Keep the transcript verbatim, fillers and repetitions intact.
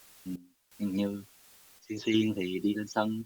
Ừm, như Xuyên Xuyên thì đi lên sân